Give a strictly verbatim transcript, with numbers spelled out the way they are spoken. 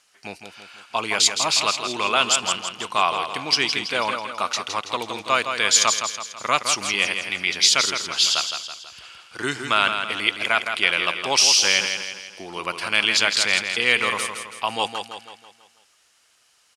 alias Aslak Ulla Länsman, joka aloitti musiikin teon kaksituhattaluvun taitteessa Ratsumiehet -nimisessä ryhmässä. Ryhmään eli rap-kielellä Posseen kuuluivat hänen lisäkseen Edorf, Amok,